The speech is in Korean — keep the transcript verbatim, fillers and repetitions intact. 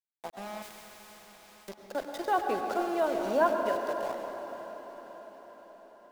아. 초 초등학교 육 학년 이 학기였던 것 같아요.